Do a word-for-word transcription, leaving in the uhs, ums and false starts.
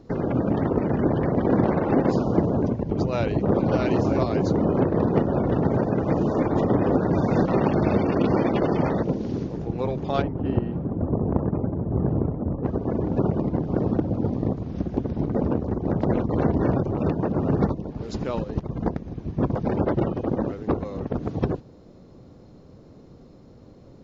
Laddie, Laddie's eyes. A little pine key. There's Kelly.